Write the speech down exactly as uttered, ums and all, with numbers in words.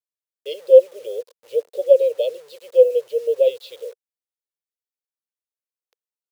এই দলগুলো যক্ষগানের বাণিজ্যিকীকরণের জন্য দায়ী ছিল।